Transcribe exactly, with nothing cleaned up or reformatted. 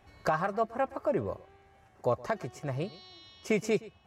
କାହାର ଦଫରଫା କରିବ କଥା କିଛି ନାହିଁ। ଛି ଛି